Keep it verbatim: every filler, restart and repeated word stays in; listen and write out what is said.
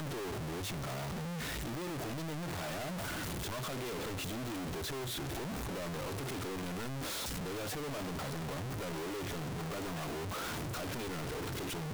정도 무엇인가, 이걸 고민을 해봐야 정확하게 어떤 기준들도 세울 수 있고, 그 다음에 어떻게 그러면은 내가 새로 만든 가정과 그 다음에 원래 있던 가정하고 갈등이 일어날 때 어떻게 좀